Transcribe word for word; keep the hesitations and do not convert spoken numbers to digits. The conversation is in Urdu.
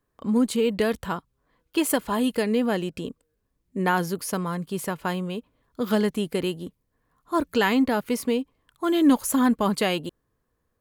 مجھے ڈر تھا کہ صفائی کرنے والی ٹیم نازک سامان کی صفائی میں غلطی کرے گی اور کلائنٹ آفس میں انہیں نقصان پہنچائے گی۔